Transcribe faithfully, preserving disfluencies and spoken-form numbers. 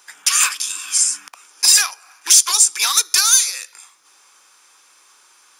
Takis. No, you're supposed to be on a diet.